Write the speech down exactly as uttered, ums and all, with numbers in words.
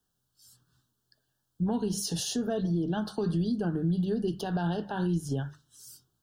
Maurice Chevalier l'introduit dans le milieu des cabarets parisiens.